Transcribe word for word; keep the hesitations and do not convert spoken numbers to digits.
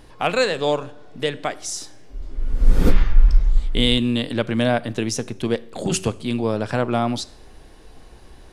alrededor del país. En la primera entrevista que tuve justo aquí en Guadalajara hablábamos